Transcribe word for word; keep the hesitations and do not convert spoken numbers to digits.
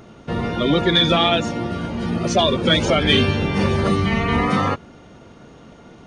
The look in his eyes, that's all the thanks I need.